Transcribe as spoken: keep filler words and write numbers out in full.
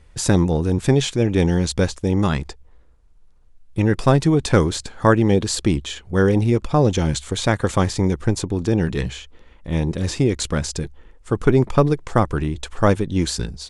assembled and finished their dinner as best they might. In reply to a toast, Hardy made a speech wherein he apologized for sacrificing the principal dinner dish and, as he expressed it, for putting public property to private uses.